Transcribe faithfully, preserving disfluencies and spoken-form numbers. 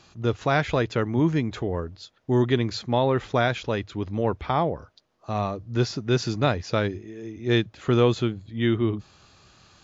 the flashlights are moving towards, where we're getting smaller flashlights with more power. Uh, this this is nice. I it for those of you who